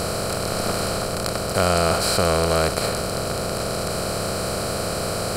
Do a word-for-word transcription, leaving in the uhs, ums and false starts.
Uh, so like